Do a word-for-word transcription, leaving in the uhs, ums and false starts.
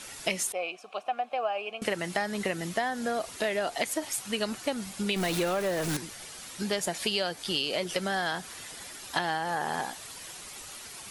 Este, y supuestamente va a ir incrementando, incrementando, pero ese es, digamos que mi mayor eh, desafío aquí, el tema uh,